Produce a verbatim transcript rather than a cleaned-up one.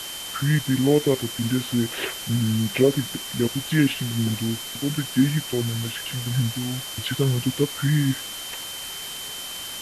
그이들러다도 빈데스 음 저기 야구지에 신분도 근데 제기 떠는 식신분도 지상도 다 그이